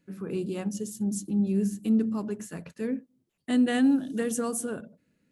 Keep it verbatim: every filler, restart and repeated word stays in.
for A D M systems in use in the public sector. And then there's also